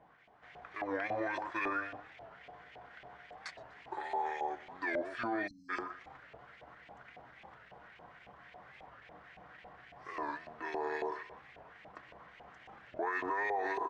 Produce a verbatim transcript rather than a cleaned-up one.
And one more thing. Um, no fuel. And, uh, right now,